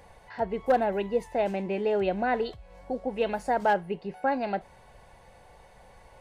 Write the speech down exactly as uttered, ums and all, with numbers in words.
havikuwa na rejista ya maendeleo ya mali, huku vyama saba vikifanya